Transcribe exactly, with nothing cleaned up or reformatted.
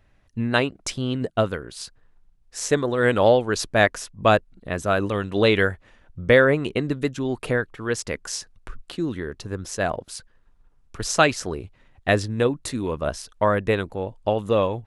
nineteen others, similar in all respects, but, as I learned later, bearing individual characteristics peculiar to themselves, precisely as no two of us are identical, although,